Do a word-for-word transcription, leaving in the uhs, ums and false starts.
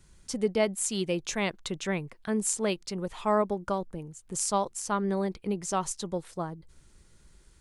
To the Dead Sea they tramped to drink, unslaked and with horrible gulpings, the salt, somnolent, inexhaustible flood.